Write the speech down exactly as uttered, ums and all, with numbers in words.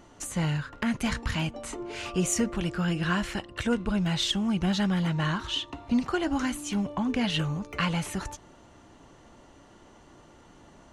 Sœur, interprète, et ce pour les chorégraphes Claude Brumachon et Benjamin Lamarche, une collaboration engageante à la sortie.